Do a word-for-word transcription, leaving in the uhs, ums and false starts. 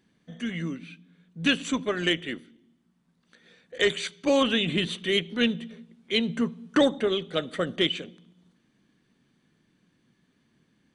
To use this superlative, exposing his statement into total confrontation.